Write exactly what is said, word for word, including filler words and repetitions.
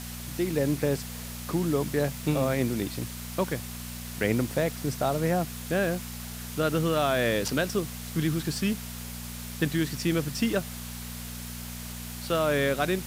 Del andenplads, Colombia mm. og Indonesien. Okay. Random facts, det starter vi her. Ja, ja. Der, det hedder, øh, som altid, skal vi lige huske at sige, den dyriske time er for tier. Så øh, ret ind